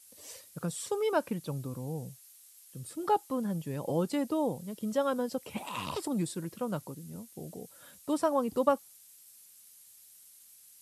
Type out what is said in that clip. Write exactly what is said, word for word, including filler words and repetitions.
약간 숨이 막힐 정도로 좀 숨가쁜 한 주예요. 어제도 그냥 긴장하면서 계속 뉴스를 틀어 놨거든요. 보고 또 상황이 또 바